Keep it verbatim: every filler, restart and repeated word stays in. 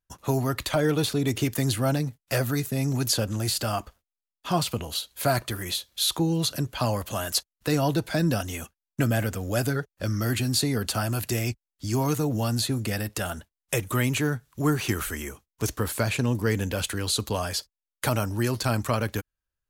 who work tirelessly to keep things running, everything would suddenly stop. Hospitals, factories, schools, and power plants, they all depend on you. No matter the weather, emergency, or time of day, you're the ones who get it done. At Grainger, we're here for you with professional-grade industrial supplies. Count on real-time product